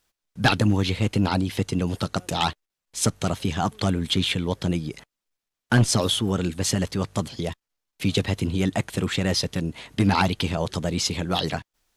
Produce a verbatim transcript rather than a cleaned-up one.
بعد مواجهات عنيفة ومتقطعة سطر فيها أبطال الجيش الوطني أنسع صور البسالة والتضحية في جبهة هي الأكثر شراسة بمعاركها وتضاريسها الوعرة،